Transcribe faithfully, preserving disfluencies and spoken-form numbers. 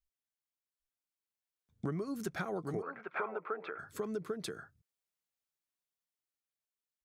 Remove the power cord Remove the power from the printer. From the printer.